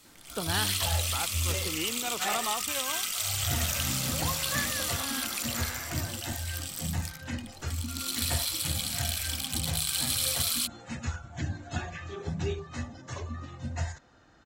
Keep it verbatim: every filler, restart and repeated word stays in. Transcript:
とな、バツとしてみんなの皿回せよ。